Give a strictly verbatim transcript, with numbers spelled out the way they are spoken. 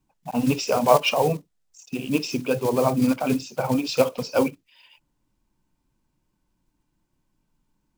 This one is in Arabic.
يعني نفسي، انا ما بعرفش اعوم، بس نفسي بجد والله العظيم ان أنا اتعلم السباحه ونفسي اغطس قوي.